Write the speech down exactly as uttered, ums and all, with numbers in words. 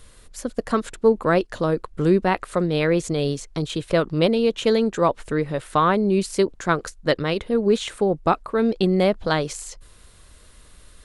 of the comfortable greatcoat blew back from Mary's knees, and she felt many a chilling drop through her fine new silk trunks that made her wish for buckram in their place.